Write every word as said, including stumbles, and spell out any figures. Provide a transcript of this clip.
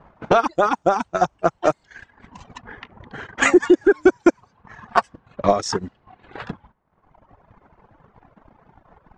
Awesome.